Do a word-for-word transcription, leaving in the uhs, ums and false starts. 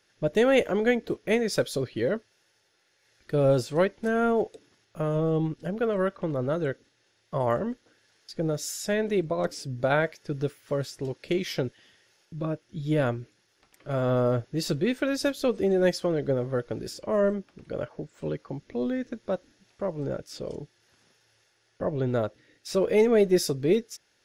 But anyway, I'm going to end this episode here, because right now um, I'm gonna work on another arm. It's gonna send the box back to the first location. But yeah, uh, this will be it for this episode. In the next one we're gonna work on this arm. We're gonna hopefully complete it, but probably not, so probably not. So anyway, this will be it.